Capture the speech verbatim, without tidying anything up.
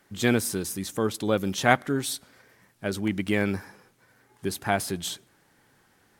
Genesis, these first eleven chapters, as we begin this passage